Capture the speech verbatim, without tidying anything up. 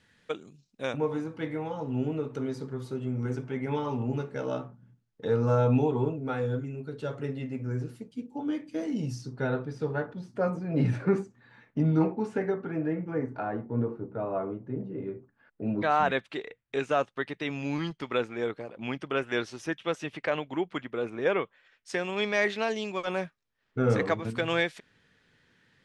É. Uma vez eu peguei uma aluna, eu também sou professor de inglês, eu peguei uma aluna que ela, ela morou em Miami, nunca tinha aprendido inglês. Eu fiquei, como é que é isso, cara? A pessoa vai para os Estados Unidos e não consegue aprender inglês. Aí quando eu fui para lá, eu entendi o motivo. Cara, é porque, exato, porque tem muito brasileiro, cara, muito brasileiro. Se você, tipo assim, ficar no grupo de brasileiro, você não imerge na língua, né? Você Não, acaba ficando um refém